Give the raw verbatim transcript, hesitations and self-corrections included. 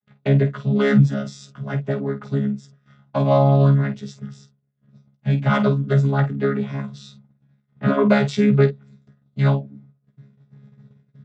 and to cleanse us, I like that word cleanse, of all unrighteousness. Hey, God doesn't like a dirty house. I don't know about you, but, you know,